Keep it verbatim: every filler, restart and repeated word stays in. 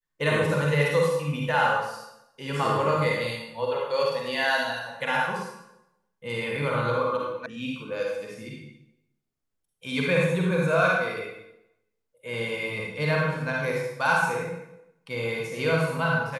eran justamente estos invitados. Y yo me acuerdo Sí. que en otros juegos tenían a Kratos, eh, y bueno, luego luego películas, este, sí. Y yo, pens- yo pensaba que eh, eran personajes base que se iban sumando. O sea,